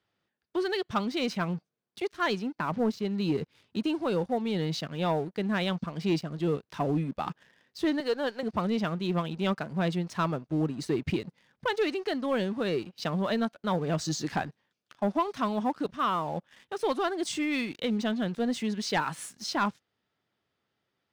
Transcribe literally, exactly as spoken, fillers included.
不是那个螃蟹墙，就他已经打破先例了，一定会有后面人想要跟他一样螃蟹墙就逃狱吧。所以那个那那个螃蟹墙的地方一定要赶快去插满玻璃碎片，不然就一定更多人会想说，哎、欸，那那我们要试试看。好荒唐哦，好可怕哦！要是我坐在那个区域，哎、欸，你们想想，你坐在那区域是不是吓死吓？